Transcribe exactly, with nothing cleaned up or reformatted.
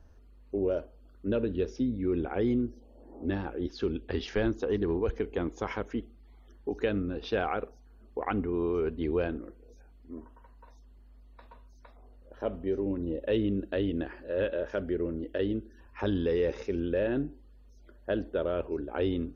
هو نرجسي العين ناعس الأجفان. سعيد أبو بكر كان صحفي وكان شاعر وعنده ديوان. خبروني أين أين خبروني أين حل يا خلان، هل تراه العين